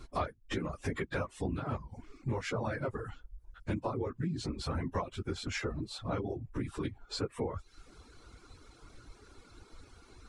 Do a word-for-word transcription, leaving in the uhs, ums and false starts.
I do not think it doubtful now, nor shall I ever, and by what reasons I am brought to this assurance I will briefly set forth.